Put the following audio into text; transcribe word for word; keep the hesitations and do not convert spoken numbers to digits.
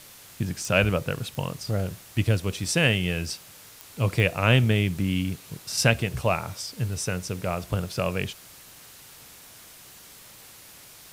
He's excited about that response. Right. Because what she's saying is, okay, I may be second class in the sense of God's plan of salvation.